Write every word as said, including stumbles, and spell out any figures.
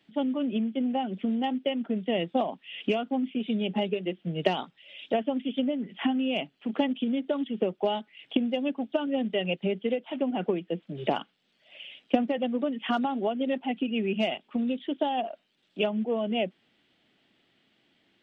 선군 임진강 중남댐 근처에서 여성 시신이 발견됐습니다. 여성 시신은 상의에 북한 김일성 주석과 김정일 국방위원장의 배지를 착용하고 있었습니다. 경찰당국은 사망 원인을 밝히기 위해 국립수사연구원의